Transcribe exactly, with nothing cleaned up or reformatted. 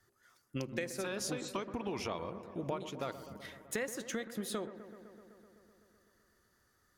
Но те са... си ес той продължава, обаче да. си ес човек, в смисъл...